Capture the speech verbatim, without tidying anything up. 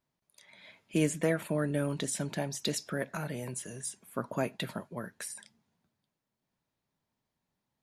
He is therefore known to sometimes disparate audiences for quite different works.